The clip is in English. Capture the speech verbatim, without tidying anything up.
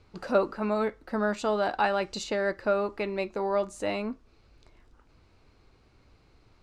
Coke com- commercial that I like to share a Coke and make the world sing.